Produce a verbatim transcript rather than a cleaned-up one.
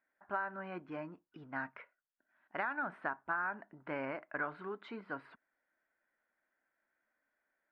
plánuje deň inak. Ráno sa pán D rozlúči so